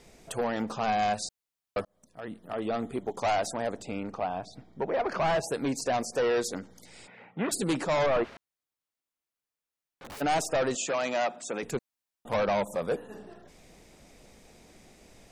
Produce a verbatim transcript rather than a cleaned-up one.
auditorium class, our, our, our young people class, and we have a teen class. But we have a class that meets downstairs, and it used to be called our... And I started showing up, so they took part off of it.